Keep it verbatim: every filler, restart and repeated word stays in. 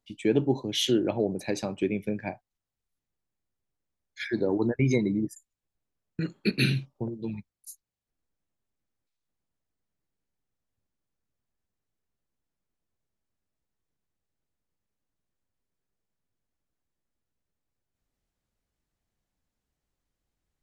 觉得不合适，然后我们才想决定分开。是的，我能理解你的意思。我能懂你。